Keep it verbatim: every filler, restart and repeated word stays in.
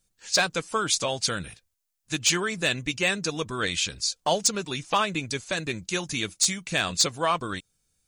sat the first alternate. The jury then began deliberations, ultimately finding defendant guilty of two counts of robbery.